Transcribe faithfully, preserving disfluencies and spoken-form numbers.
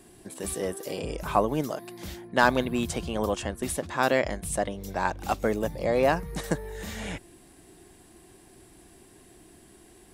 since this is a Halloween look. Now I'm going to be taking a little translucent powder and setting that upper lip area.